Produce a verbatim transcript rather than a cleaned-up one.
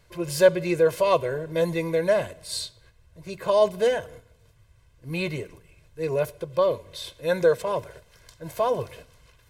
with Zebedee their father, mending their nets. And he called them. Immediately they left the boats and their father and followed him.